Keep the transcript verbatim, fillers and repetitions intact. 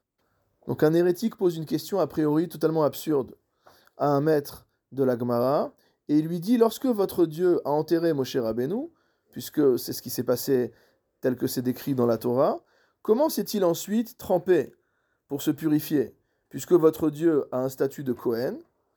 Donc un hérétique pose une question a priori totalement absurde à un maître de la Gemara, et il lui dit, lorsque votre Dieu a enterré Moshe Rabbeinu, puisque c'est ce qui s'est passé tel que c'est décrit dans la Torah, comment s'est-il ensuite trempé pour se purifier, puisque votre Dieu a un statut de Kohen,